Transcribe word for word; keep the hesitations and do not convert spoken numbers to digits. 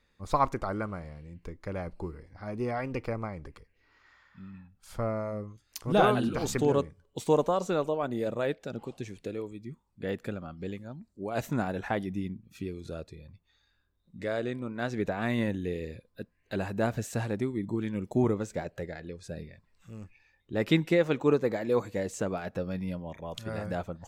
وصعب تتعلمها يعني انت كلاعب كوره، هذه عندك يا ما عندك. ف لا الاسطوره يعني. اسطوره ارسنال طبعا هي الرايت، انا كنت شفت له فيديو قاعد يتكلم عن بيلينغهام واثنى على الحاجه دي فيه وذاته، يعني قال انه الناس بتعاين الاهداف السهله دي وبتقول انه الكوره بس قاعد تقع له ساي يعني م. لكن كيف الكوره تقع له حكايه سبعة ثمانية مرات في آه. الاهداف المختلفه